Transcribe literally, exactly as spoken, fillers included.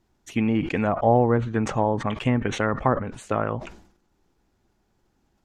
It's unique in that all residence halls on campus are apartment style.